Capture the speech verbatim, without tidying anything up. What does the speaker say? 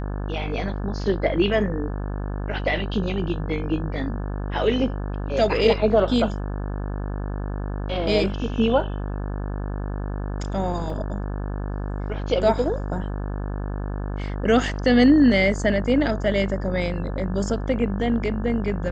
يعني انا في مصر تقريبا رحت اماكن ياما جدا جدا. هقول لك طب احلى ايه، حاجه رحتها. احكيلي. آه ايه. رحت سيوه. اه. رحتي قبل كده؟ تحفة. رحت من سنتين او ثلاثة كمان، اتبسطت جدا جدا جدا.